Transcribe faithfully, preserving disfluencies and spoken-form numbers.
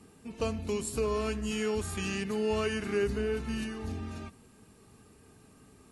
Tantos años y no hay remedio.